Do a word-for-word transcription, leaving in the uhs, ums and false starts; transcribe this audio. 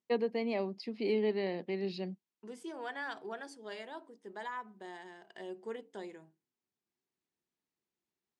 رياضة تاني أو تشوفي إيه غير غير الgym؟ بُصّي هو أنا وأنا صغيرة كنت بالعب آآ كرة طايرة.